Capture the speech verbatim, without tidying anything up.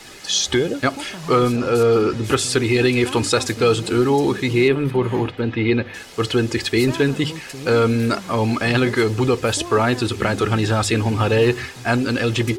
steunen. Ja. Uh, uh, de Brusselse regering heeft ons zestigduizend euro gegeven voor, voor, twintig, voor twintig tweeëntwintig um, om eigenlijk uh, Budapest Pride, dus de Pride-organisatie in Hongarije, en een L G B